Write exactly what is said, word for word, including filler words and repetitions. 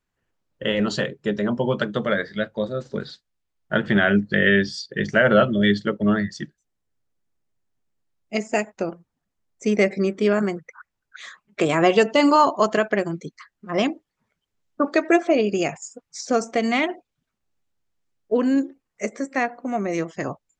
eh, no sé, que tengan poco tacto para decir las cosas, pues al final es, es la verdad, ¿no? Y es lo que uno necesita. Exacto, sí, definitivamente. Ok, a ver, yo tengo otra preguntita, ¿vale? ¿Tú qué preferirías? ¿Sostener un, esto está como medio feo,